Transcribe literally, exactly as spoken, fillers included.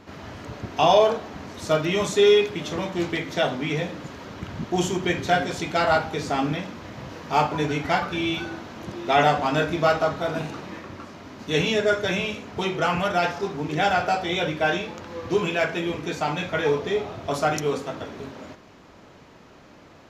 और सदियों से पिछड़ों की उपेक्षा हुई है। उस उपेक्षा के शिकार आपके सामने आपने देखा कि गाड़ा पानर की बात आप कर रहे हैं। यहीं अगर कहीं कोई ब्राह्मण राजपूत भूमिहार आता तो ये अधिकारी दुम हिलाते हुए उनके सामने खड़े होते और सारी व्यवस्था करते।